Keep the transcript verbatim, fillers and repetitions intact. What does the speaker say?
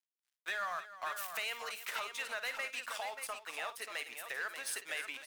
There are, are family coaches. Now, they may be called something else. It may be therapists. It may be